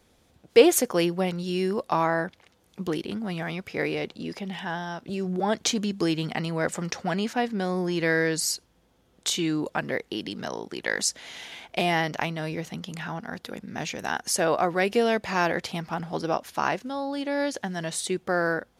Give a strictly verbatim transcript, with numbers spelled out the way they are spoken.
basically, when you are bleeding, when you're on your period, you can have, you want to be bleeding anywhere from twenty-five milliliters to under eighty milliliters. And I know you're thinking, how on earth do I measure that? So a regular pad or tampon holds about five milliliters, and then a super